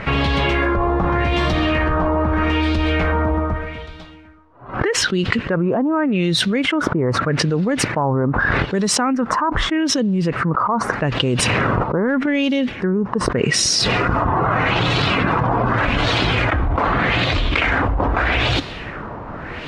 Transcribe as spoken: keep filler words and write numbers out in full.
This week, W N U R News' Rachel Spears went to the Ritz Ballroom, where the sounds of top shoes and music from across the decades reverberated through the space.